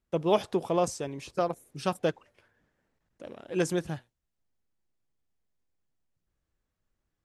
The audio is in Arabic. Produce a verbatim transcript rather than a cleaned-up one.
طب رحت وخلاص يعني، مش هتعرف، مش هتعرف تاكل. طب ايه لازمتها؟